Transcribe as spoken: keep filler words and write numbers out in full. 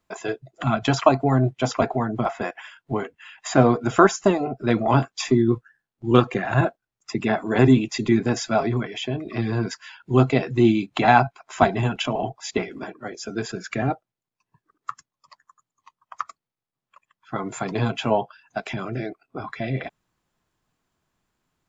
with it, uh, just like Warren, just like Warren Buffett would. So the first thing they want to look at to get ready to do this valuation is look at the GAAP financial statement, right? So this is GAAP from financial accounting, okay?